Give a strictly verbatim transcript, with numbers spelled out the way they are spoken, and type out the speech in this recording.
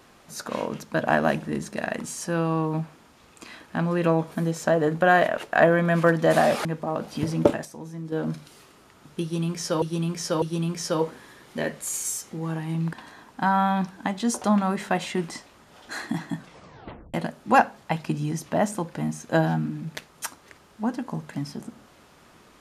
skulls, but I like these guys, so I'm a little undecided. But I I remember that I think about using pastels in the beginning, so beginning, so beginning, so that's what I'm. Uh, I just don't know if I should. Well, I could use pastel pens, um, watercolor pencils.